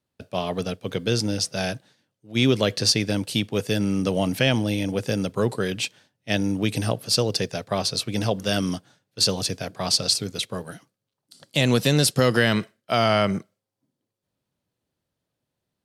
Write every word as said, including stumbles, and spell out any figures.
Bob or that book of business that we would like to see them keep within the one family and within the brokerage. And we can help facilitate that process. We can help them facilitate that process through this program. And within this program, um,